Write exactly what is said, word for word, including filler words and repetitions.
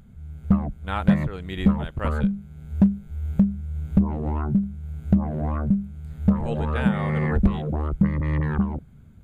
not necessarily immediately when I press it. Hold it down, it'll repeat.